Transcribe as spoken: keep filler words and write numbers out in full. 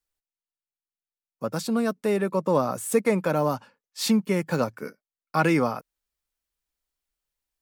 私のやっていることは世間からは神経科学、あるいは